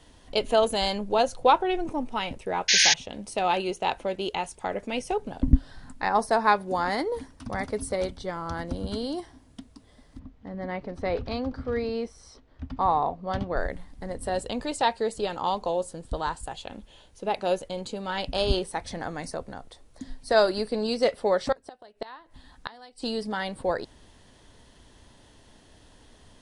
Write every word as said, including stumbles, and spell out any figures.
It fills in, was cooperative and compliant throughout the session. So I use that for the S part of my SOAP note. I also have one where I could say Johnny, and then I can say increase all, one word. And it says increased accuracy on all goals since the last session. So that goes into my A section of my SOAP note. So you can use it for short stuff like that. I like to use mine for